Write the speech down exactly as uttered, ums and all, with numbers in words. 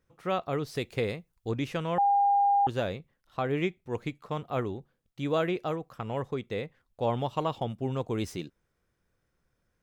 মালহোত্ৰা আৰু শেখে অডিশ্যনৰ পৰ্যায়, শাৰীৰিক প্ৰশিক্ষণ আৰু তিৱাৰী আৰু খানৰ সৈতে কৰ্মশালা সম্পূৰ্ণ কৰিছিল।